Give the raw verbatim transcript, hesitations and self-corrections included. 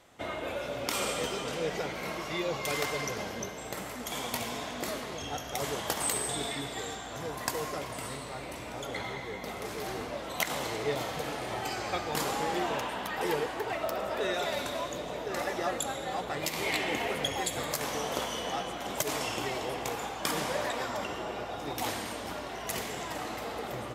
Hier bei der Sendung. Also, das ist die Tüte. Also, so sagen Sie kann, also, ja. Các con là cái bây giờ thì bây giờ ở bảy cái một cái trên sân này